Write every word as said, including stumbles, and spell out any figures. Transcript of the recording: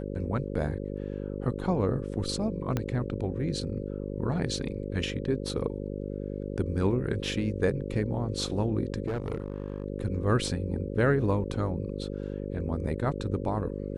and went back, her color, for some unaccountable reason, rising as she did so. The miller and she then came on slowly together, conversing in very low tones, and when they got to the bottom,